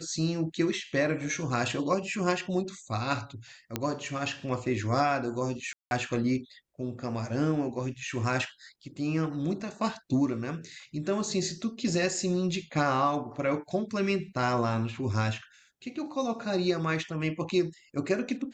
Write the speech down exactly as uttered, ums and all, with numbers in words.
assim, o que eu espero de um churrasco. Eu gosto de churrasco muito farto, eu gosto de churrasco com uma feijoada, eu gosto de churrasco ali com um camarão, eu gosto de churrasco que tenha muita fartura, né? Então, assim, se tu quisesse me indicar algo para eu complementar lá no churrasco, o que que eu colocaria mais também? Porque eu quero que tu